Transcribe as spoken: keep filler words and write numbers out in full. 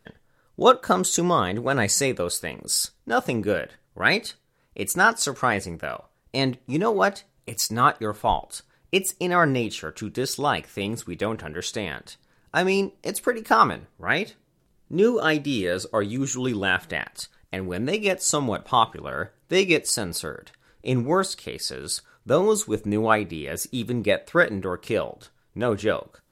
What comes to mind when I say those things? Nothing good, right? It's not surprising, though. And you know what? It's not your fault. It's in our nature to dislike things we don't understand. I mean, it's pretty common, right? New ideas are usually laughed at, and when they get somewhat popular, they get censored. In worst cases, those with new ideas even get threatened or killed. No joke.